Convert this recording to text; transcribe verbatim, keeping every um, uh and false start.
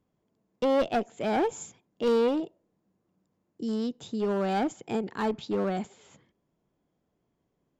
A X S, A E T O S, and I P O S.